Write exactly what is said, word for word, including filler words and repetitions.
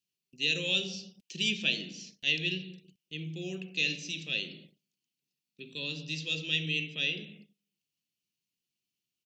there was three files. I will import calc file because this was my main file.